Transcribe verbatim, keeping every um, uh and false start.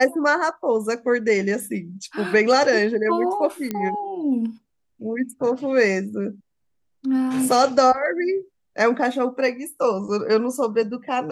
Parece uma raposa a cor dele, assim, tipo, bem laranja, ele é muito fofinho, Fofo! muito fofo mesmo. Ai, Só dorme, é um cachorro preguiçoso. Eu não soube educar,